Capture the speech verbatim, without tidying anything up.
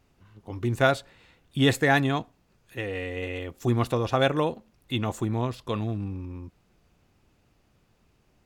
con pinzas. Y este año eh, fuimos todos a verlo y no fuimos con un